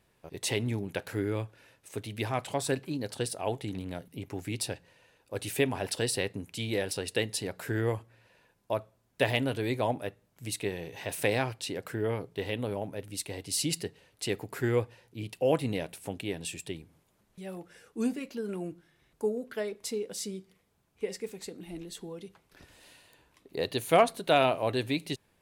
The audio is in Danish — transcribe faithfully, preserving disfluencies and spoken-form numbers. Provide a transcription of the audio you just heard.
tandhjul, der kører, fordi vi har trods alt enogtres afdelinger i Bovita, og de femoghalvtreds af dem, de er altså i stand til at køre. Og der handler det jo ikke om, at vi skal have færre til at køre. Det handler jo om, at vi skal have de sidste til at kunne køre i et ordinært fungerende system. Jeg har jo udviklet nogle gode greb til at sige, her skal for eksempel handles hurtigt. Ja, det første der, og det vigtigste,